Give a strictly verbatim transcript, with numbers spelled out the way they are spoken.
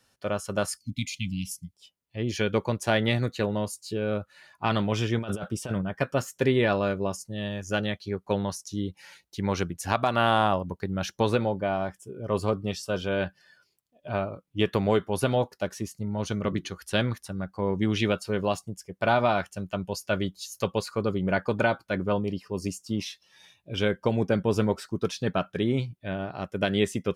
ktorá sa dá skutočne vlastniť. Hej, že dokonca aj nehnuteľnosť, áno, môžeš ju mať zapísanú na katastri, ale vlastne za nejakých okolností ti môže byť zhabaná, alebo keď máš pozemok a rozhodneš sa, že je to môj pozemok, tak si s ním môžem robiť, čo chcem. Chcem ako využívať svoje vlastnícke práva a chcem tam postaviť stoposchodový mrakodrap, tak veľmi rýchlo zistíš, že komu ten pozemok skutočne patrí a teda nie si to